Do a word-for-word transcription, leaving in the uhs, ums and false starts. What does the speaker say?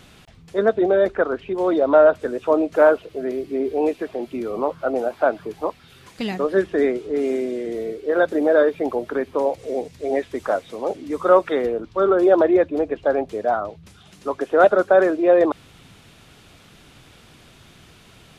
Es la primera vez que recibo llamadas telefónicas de, de, en ese sentido, ¿no? Amenazantes, ¿no? Claro. Entonces, eh, eh, es la primera vez en concreto en, en este caso, ¿no? Yo creo que el pueblo de Villa María tiene que estar enterado. Lo que se va a tratar el día de mañana